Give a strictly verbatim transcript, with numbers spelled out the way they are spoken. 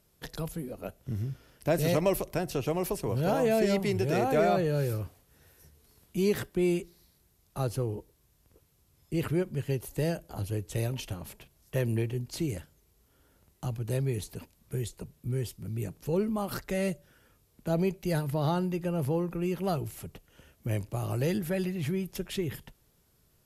führen. Mhm. Das haben Sie schon mal, das schon mal versucht, ja, ja, ja. Ja, ja, ja, ja, ja. Ich bin, also, ich würde mich jetzt, der, also jetzt ernsthaft, dem nicht entziehen. Aber dem müsste, müsste, müsste man mir die Vollmacht geben, damit die Verhandlungen erfolgreich laufen. Wir haben Parallelfälle in der Schweizer Geschichte.